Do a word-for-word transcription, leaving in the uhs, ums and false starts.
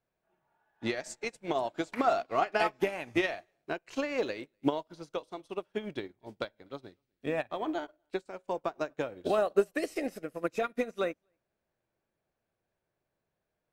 Yes, it's Marcus Merck, right? Now, Again. Yeah. Now, clearly, Marcus has got some sort of hoodoo on Beckham, doesn't he? Yeah. I wonder just how far back that goes. Well, there's this incident from a Champions League.